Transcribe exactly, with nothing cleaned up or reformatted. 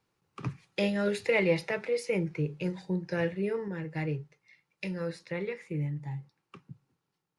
En Australia está presente en junto al río Margaret en Australia Occidental.